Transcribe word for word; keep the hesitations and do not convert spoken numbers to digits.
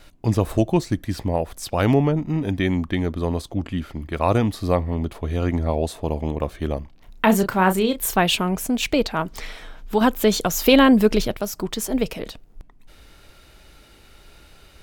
Unser Fokus liegt diesmal auf zwei Momenten, in denen Dinge besonders gut liefen, gerade im Zusammenhang mit vorherigen Herausforderungen oder Fehlern. Also quasi zwei Chancen später. Wo hat sich aus Fehlern wirklich etwas Gutes entwickelt?